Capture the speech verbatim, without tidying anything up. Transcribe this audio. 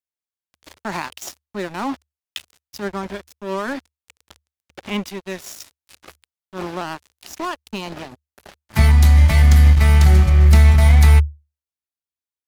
Perhaps. We don't know. So we're going to explore into this little uh, slot canyon.